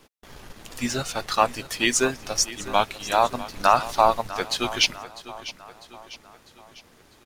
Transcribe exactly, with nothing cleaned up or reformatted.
Dieser vertrat die These, dass die Magyaren die Nachfahren der türkischen